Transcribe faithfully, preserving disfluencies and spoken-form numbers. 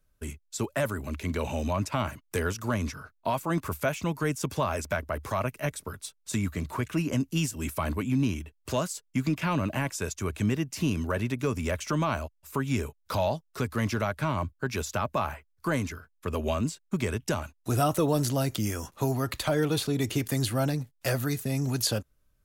so everyone can go home on time. There's Grainger, offering professional-grade supplies backed by product experts, so you can quickly and easily find what you need. Plus, you can count on access to a committed team ready to go the extra mile for you. Call, click Grainger dot com, or just stop by. Grainger, for the ones who get it done. Without the ones like you, who work tirelessly to keep things running, everything would set